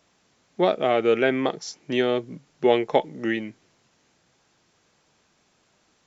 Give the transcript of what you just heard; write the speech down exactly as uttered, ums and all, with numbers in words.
What Are The landmarks near Buangkok Green